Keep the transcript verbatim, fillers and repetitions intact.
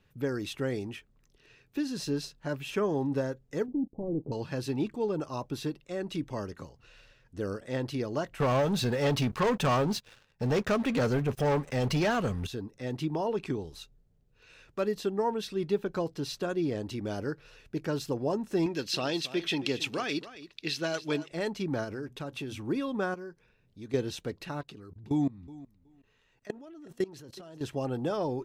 Very strange. Physicists have shown that every particle has an equal and opposite antiparticle. There are anti-electrons and antiprotons, and they come together to form anti-atoms and anti-molecules. But it's enormously difficult to study antimatter because the one thing that science fiction gets right is that when antimatter touches real matter, you get a spectacular boom. And one of the things that scientists want to know